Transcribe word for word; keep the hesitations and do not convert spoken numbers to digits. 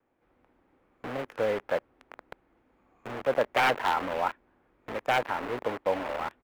ไม่เคยแต่มันก็จะกล้าถามเหรอวะไม่กล้าถามที่ตรงๆเหรอวะ